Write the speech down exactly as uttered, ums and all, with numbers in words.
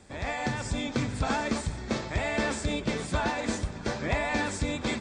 É assim que faz, é assim que faz, é assim que